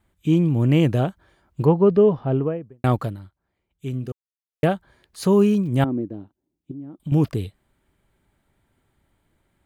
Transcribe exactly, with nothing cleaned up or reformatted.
ᱤᱧ ᱢᱚᱱᱮ ᱮᱫᱟ ᱜᱚᱜᱚ ᱫᱚ ᱦᱟᱞᱣᱟᱭ ᱵᱮᱱᱟᱣ ᱠᱟᱱᱟ ᱾ ᱤᱧ ᱫᱚ ᱨᱮᱭᱟᱜ ᱥᱚ ᱤᱧ ᱧᱟᱢ ᱮᱫᱟ ᱤᱧᱟᱜ ᱢᱩ ᱛᱮ ᱾